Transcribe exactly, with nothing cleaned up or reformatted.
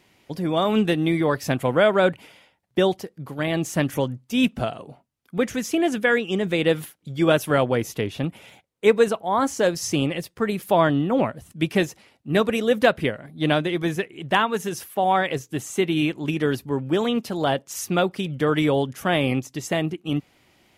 who owned the New York Central Railroad, built Grand Central Depot, which was seen as a very innovative U S railway station. It was also seen as pretty far north because nobody lived up here. You know, it was that was as far as the city leaders were willing to let smoky, dirty old trains descend in.